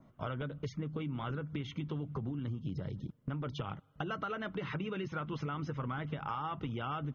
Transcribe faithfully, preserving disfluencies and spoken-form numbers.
और अगर इसने कोई माजरत पेश की तो वो कबूल नहीं की जाएगी। नंबर चार, अल्लाह ताला ने अपने हबीब अलैहिस्सलातु वस्सलाम से फरमाया कि आप याद